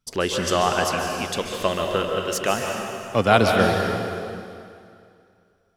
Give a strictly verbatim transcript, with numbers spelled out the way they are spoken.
Constellations are as you, you top the phone up of, of the sky. Oh, that is very cool.